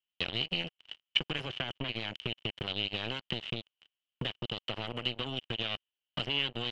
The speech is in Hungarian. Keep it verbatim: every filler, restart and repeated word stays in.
a végén, és akkor ez a srác megjelent két héttel a vége előtt, és így befutott a harmadikba úgy, hogy a, az élboly